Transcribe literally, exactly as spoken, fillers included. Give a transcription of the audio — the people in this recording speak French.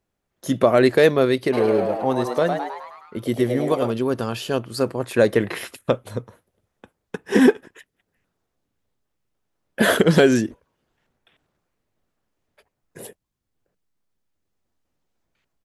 qui parlait quand même avec elle euh, bah, en Espagne et qui était venue me voir. Elle m'a dit, ouais, t'as un chien, tout ça, pourquoi tu la calcules pas? Vas-y.